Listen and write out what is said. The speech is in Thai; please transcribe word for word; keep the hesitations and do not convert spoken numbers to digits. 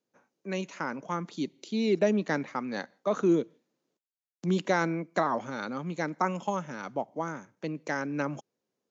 ในฐานความผิดที่ได้มีการทำเนี่ยก็คือมีการกล่าวหาเนาะมีการตั้งข้อหาบอกว่าเป็นการนำ